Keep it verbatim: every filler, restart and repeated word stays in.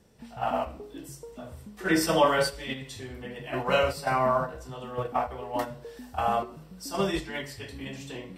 Um, it's a pretty similar recipe to maybe an amaretto sour. That's another really popular one. Um, some of these drinks get to be interesting